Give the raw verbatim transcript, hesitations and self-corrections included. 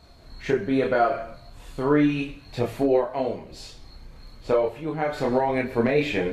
should be about three to four ohms. So if you have some wrong information,